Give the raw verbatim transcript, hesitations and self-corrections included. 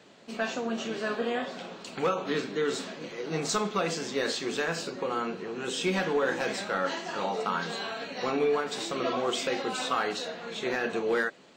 Special when she was over there? Well, there's, there's in some places, yes, she was asked to put on, it was, she had to wear a headscarf at all times. When we went to some of the more sacred sites, she had to wear